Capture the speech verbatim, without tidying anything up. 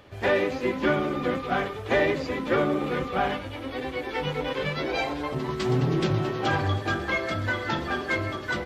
Casey Junior Black, Casey Junior Black.